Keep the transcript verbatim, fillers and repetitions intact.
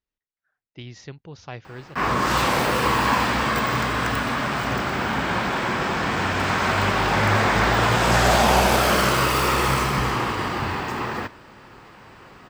These simple ciphers